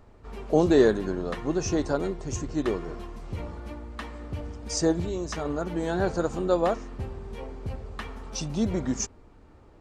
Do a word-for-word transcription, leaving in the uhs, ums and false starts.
Onu değerli görüyorlar. Bu da şeytanın teşvikiyle oluyor. Sevgi insanları dünyanın her tarafında var. Ciddi bir güç.